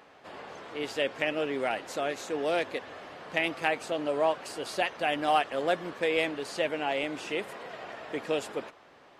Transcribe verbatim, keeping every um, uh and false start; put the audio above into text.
is their penalty rates. I used to work at Pancakes on the Rocks the Saturday night eleven p m to seven a m shift because for